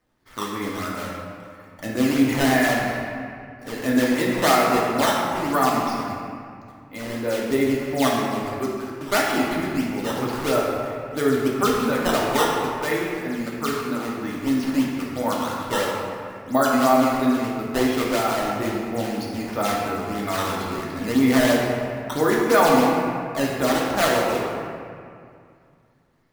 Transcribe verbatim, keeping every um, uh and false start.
believe it or not. And then we had, and then improv with Martin Robinson and uh, David Foreman. It was actually two people. That was the, there was the person that kind of worked the face and the person that was the in-sync performer. So Martin Robinson was the facial guy and David Foreman was the inside of being artist. And then we had Corey Feldman as Donatello.